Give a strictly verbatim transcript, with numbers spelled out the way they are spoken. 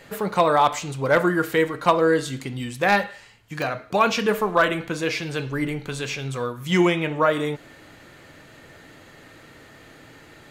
Different color options, whatever your favorite color is, you can use that. You got a bunch of different writing positions and reading positions, or viewing and writing.